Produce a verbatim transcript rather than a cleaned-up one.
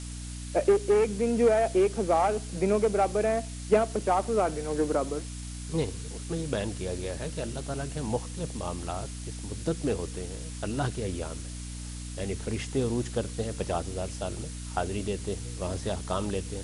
ए, एक दिन जो है एक हजार दिनों के बराबर है या पचास हजार दिनों के बराबर? नहीं, उसमें ये बयान किया गया है कि अल्लाह ताला के मुख्तलिफ मामलात जिस मुद्दत में होते हैं अल्लाह के अय्याम में, यानी फरिश्ते उरूज करते हैं पचास हज़ार साल में, हाज़री देते हैं, वहाँ से अहकाम लेते हैं,